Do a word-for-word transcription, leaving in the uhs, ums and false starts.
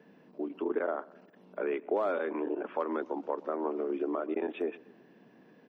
cultura adecuada en la forma de comportarnos los villamarienses